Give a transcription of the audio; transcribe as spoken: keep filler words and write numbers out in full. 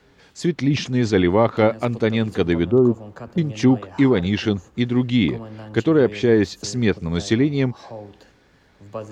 Светличный, Заливаха, Антоненко, Давидович, Пинчук, Иванишин и другие, которые, общаясь с местным населением,